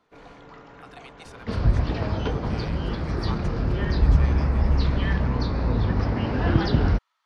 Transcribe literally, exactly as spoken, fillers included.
Altrimenti sarebbe facile che faccio per piacere.